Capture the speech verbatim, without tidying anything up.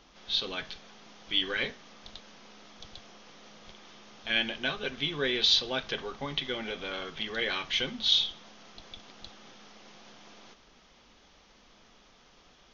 select V-Ray. And now that V-Ray is selected, we're going to go into the V-Ray options.